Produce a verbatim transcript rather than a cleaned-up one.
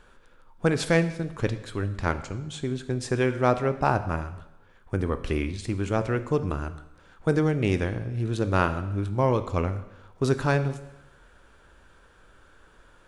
When his friends and critics were in tantrums, he was considered rather a bad man. When they were pleased, he was rather a good man. When they were neither, he was a man whose moral colour was a kind of